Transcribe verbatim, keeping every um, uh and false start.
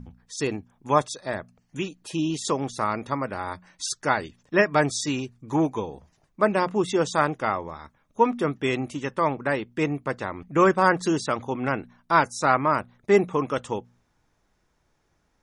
เช่น WhatsApp วิธีส่งสารธรรมดา Skype และบัญชี Google บรรดาผู้เชี่ยวชาญกล่าวว่าความจําเป็นที่จะต้องได้เป็นประจําโดยผ่านสื่อสังคมนั้นอาจสามารถเป็นผลกระทบ